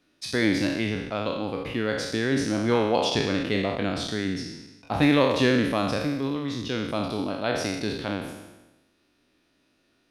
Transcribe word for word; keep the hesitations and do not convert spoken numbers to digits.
experience, and it is a lot more of a pure experience. I mean, we all watched it when it came back in our screens. I think a lot of Germany fans, I think the reason German fans don't like Leipzig is just kind of